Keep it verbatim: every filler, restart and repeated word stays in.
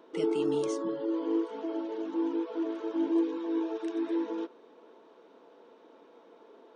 a ti mismo.